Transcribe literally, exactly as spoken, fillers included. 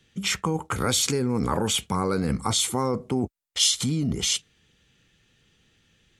Всичко краслено на розпаленем асфалту стіни.